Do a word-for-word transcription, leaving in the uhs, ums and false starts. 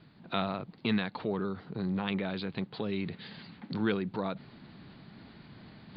uh, in that quarter. And nine guys, I think, played, really brought